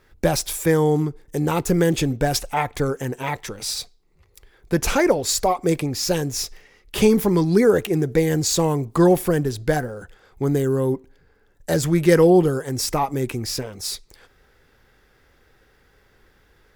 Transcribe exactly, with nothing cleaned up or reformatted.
Best Film, and not to mention Best Actor and Actress. The title, Stop Making Sense, came from a lyric in the band's song Girlfriend is Better, when they wrote, "As we get older and stop making sense."